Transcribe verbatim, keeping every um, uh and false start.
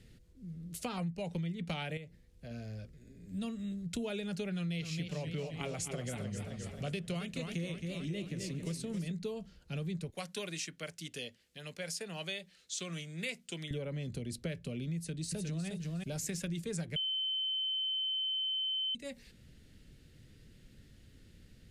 fa un po' come gli pare. Uh, non, tu allenatore non esci non proprio esci alla stragrande. Stra va detto anche, anche che, che i Lakers in questo momento hanno vinto quattordici partite, ne hanno perse nove, sono in netto miglioramento rispetto all'inizio di stagione, di stagione. La stessa difesa